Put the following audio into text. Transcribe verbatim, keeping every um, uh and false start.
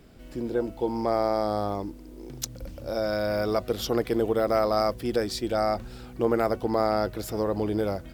Tindrem com a eh, la persona que inaugurarà la fira i serà nomenada com a crestadora molinera